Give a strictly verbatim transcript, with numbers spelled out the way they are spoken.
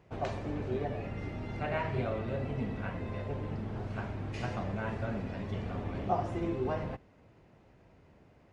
ออกที่นี้ยังไงถ้าด้านเดียวเริ่มที่หนึ่งพันเนี่ยถ้าสองด้านก็หนึ่งพันเจ็ดร้อยต่อซีหรือว่า